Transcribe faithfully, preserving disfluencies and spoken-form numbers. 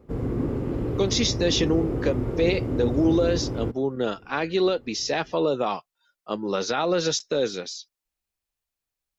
Consisteix en un camper de gules amb una àguila bicèfala d'or, amb les ales esteses.